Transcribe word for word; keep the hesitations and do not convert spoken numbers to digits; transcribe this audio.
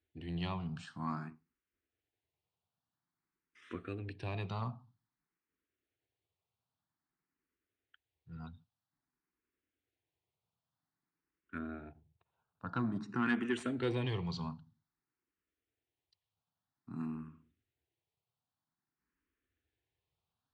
Dünya mıymış? Vay. Bakalım bir tane daha. Ha. Ha. Bakalım iki tane bilirsem kazanıyorum o zaman. Hmm.